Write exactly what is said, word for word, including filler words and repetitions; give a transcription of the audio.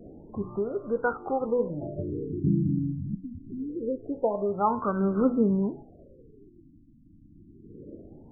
Écoutez des parcours de vie, vécus par des gens comme vous et nous,